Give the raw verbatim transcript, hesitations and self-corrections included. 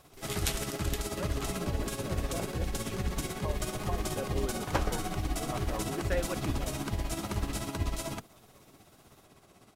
Say what you know.